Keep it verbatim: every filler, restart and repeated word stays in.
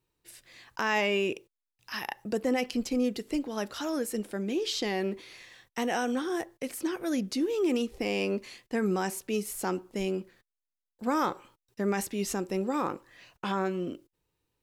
I, I, but then I continued to think, well, I've got all this information and I'm not, it's not really doing anything. There must be something wrong. There must be something wrong. Um,